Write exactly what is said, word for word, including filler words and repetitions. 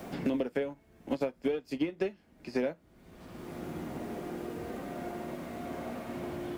Nombre feo. Vamos a activar el siguiente. ¿Qué será?